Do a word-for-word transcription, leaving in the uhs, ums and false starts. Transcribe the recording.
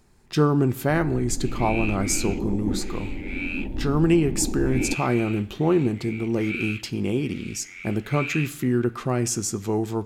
German families to colonize Soconusco. Germany experienced high unemployment in the late eighteen eighties, and the country feared a crisis of over